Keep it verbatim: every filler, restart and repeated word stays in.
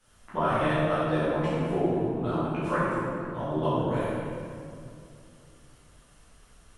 My hand lay down onto the floor, and I went to Frankfurt on the lumber rack.